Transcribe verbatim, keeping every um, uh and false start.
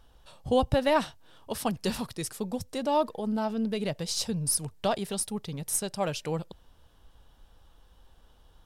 H P V, og fant det faktisk for godt i dag å nevne begrepet kjønnsvorter fra Stortingets talerstol.